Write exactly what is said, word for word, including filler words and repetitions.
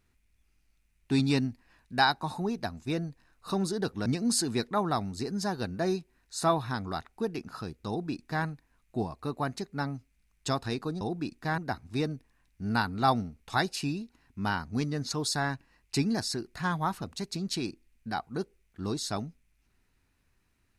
Tuy nhiên, đã có không ít đảng viên không giữ được lời những sự việc đau lòng diễn ra gần đây sau hàng loạt quyết định khởi tố bị can của cơ quan chức năng, cho thấy có những tố bị can đảng viên nản lòng, thoái chí mà nguyên nhân sâu xa chính là sự tha hóa phẩm chất chính trị, đạo đức, lối sống.